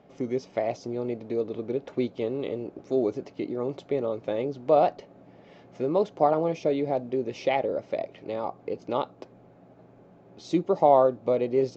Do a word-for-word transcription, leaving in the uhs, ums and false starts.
through this fast, and you'll need to do a little bit of tweaking and fool with it to get your own spin on things. But for the most part, I want to show you how to do the shatter effect. Now, it's not super hard, but it is